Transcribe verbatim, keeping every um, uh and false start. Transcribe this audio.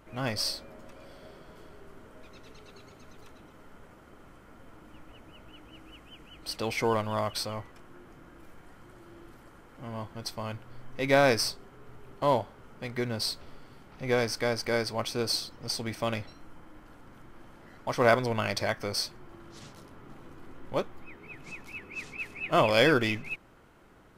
Nice. Still short on rocks, though. Oh well, that's fine. Hey guys! Oh, thank goodness. Hey guys, guys, guys, watch this. This will be funny. Watch what happens when I attack this. What? Oh, they already...